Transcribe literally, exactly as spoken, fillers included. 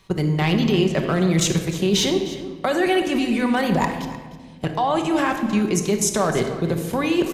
within ninety days of earning your certification, or they're going to give you your money back. And all you have to do is get started with a free